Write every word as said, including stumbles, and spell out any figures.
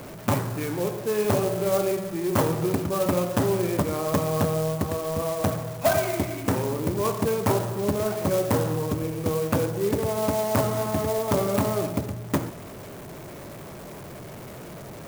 Timote ozraniti od dušmana tvojega. Molimo te, Bospo naša, domovino jedina.